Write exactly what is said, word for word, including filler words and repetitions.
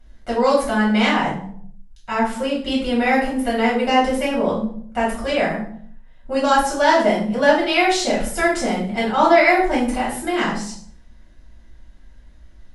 The world's gone mad. Our fleet beat the Americans the night we got disabled. That's clear. We lost eleven, eleven airships, certain, and all their airplanes got smashed.